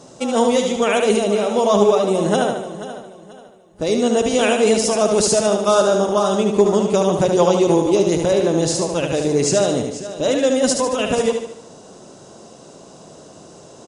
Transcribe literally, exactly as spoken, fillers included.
إنه يجب عليه أن يأمره وأن ينهاه، فإن النبي عليه الصلاة والسلام قال: من رأى منكم منكرا فليغيره بيده، فإن لم يستطع فبلسانه، فإن لم يستطع فبقلبه.